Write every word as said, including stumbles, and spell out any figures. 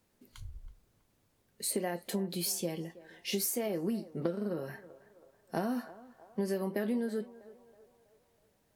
Cela tombe du ciel. Je sais, oui, brrr. Ah, nous avons perdu nos auteurs.